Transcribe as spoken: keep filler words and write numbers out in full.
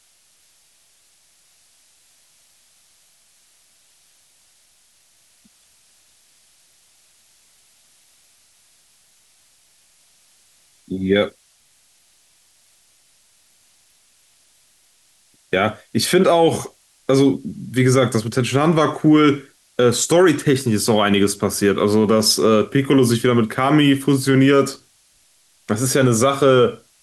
Ja. Ja, ich finde auch, also wie gesagt, das mit Tenshinhan war cool. Äh, storytechnisch ist auch einiges passiert. Also, dass äh, Piccolo sich wieder mit Kami fusioniert, das ist ja eine Sache.